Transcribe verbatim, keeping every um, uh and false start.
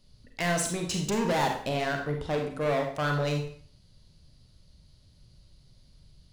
ask me to do that, Aunt, replied the girl firmly.